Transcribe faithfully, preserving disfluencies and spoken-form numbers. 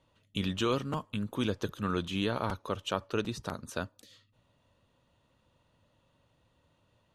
Il giorno in cui la tecnologia ha accorciato le distanze.